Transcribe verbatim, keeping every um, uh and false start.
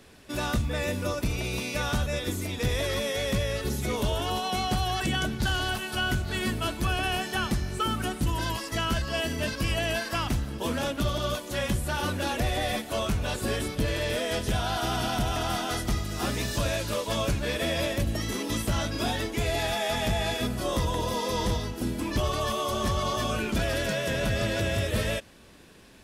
La melodía del silencio. Voy a andar en las mismas huellas sobre sus calles de tierra. Por las noches hablaré con las estrellas. A mi pueblo volveré cruzando el tiempo. Volveré.